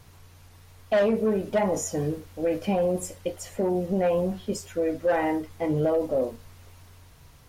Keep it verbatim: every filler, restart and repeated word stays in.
Avery Dennison retains its full name, history, brand, and logo.